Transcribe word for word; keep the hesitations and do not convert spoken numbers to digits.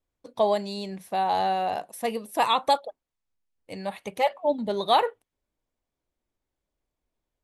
قوانين ف... ف... فأعتقد إنه احتكاكهم بالغرب